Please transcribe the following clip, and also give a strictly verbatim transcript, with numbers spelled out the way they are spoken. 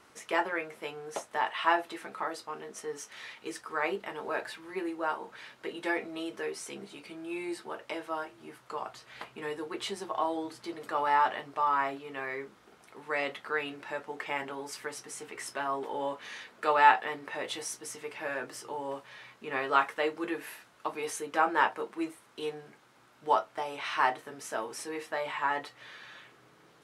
Gathering things that have different correspondences is great and it works really well, but you don't need those things. You can use whatever you've got. You know, the witches of old didn't go out and buy, you know, red, green, purple candles for a specific spell, or go out and purchase specific herbs, or, you know, like, they would have obviously done that, but within what they had themselves. So if they had